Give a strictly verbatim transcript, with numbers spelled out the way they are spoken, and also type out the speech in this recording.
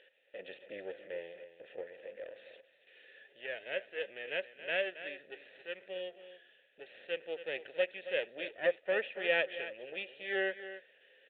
and just be with me before anything else. Yeah, that's it, man. That's that is the, the simple, the simple thing. Because like you said, we our first reaction when we hear